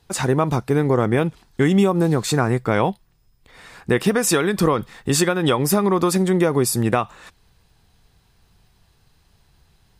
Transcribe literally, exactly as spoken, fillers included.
자리만 바뀌는 거라면 의미 없는 혁신 아닐까요? 네, 케이비에스 열린 토론, 이 시간은 영상으로도 생중계하고 있습니다.